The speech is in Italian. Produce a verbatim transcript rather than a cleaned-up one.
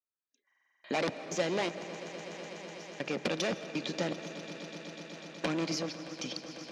La ripresa è lenta, che progetti di tutela buoni risultati.